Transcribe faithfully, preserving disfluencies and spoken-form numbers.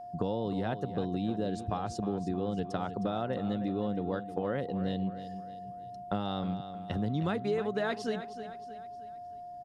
goal. You have to believe that it's possible and be willing to talk about it, and then be willing to work for it, and then um and then you might be able to actually